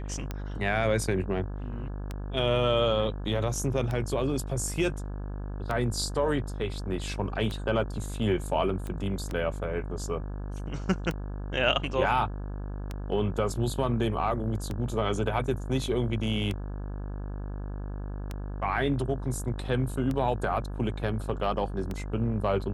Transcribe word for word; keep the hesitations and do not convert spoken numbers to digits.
fixen. Ja, weißt du, was ich meine. Mhm. Äh, ja, das sind dann halt so, also es passiert rein storytechnisch schon eigentlich relativ viel, vor allem für Demon Slayer-Verhältnisse. Ja, doch. Ja. Und das muss man dem Arc irgendwie zugute sagen. Also der hat jetzt nicht irgendwie die beeindruckendsten Kämpfe überhaupt. Der hat coole Kämpfe, gerade auch in diesem Spinnenwald und